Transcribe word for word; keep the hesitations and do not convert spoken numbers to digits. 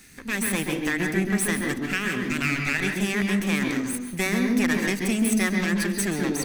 By saving thirty-three percent with Prime on our body care and candles. Then get a fifteen step bunch of tools